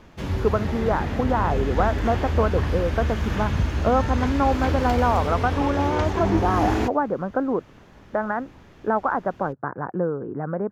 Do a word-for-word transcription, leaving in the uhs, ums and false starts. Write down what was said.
คือบางทีอะผู้ใหญ่หรือว่าแม้แต่ตัวเด็กเองก็จะคิดว่าเออฟันน้ำนมไม่เป็นไรหรอกเราก็ดูแลเท่าที่ได้อะเพราะว่าเดี๋ยวมันก็หลุดดังนั้นเราก็อาจจะปล่อยปละละเลยและไม่ได้